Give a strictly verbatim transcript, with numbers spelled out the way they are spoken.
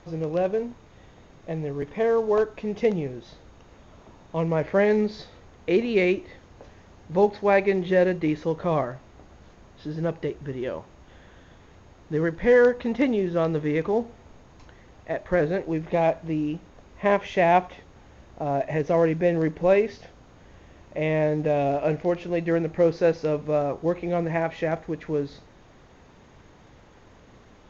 two thousand eleven, and the repair work continues on my friend's eighty-eight Volkswagen Jetta diesel car. This is an update video. The repair continues on the vehicle. At present, we've got the half shaft uh, has already been replaced, and uh, unfortunately during the process of uh, working on the half shaft, which was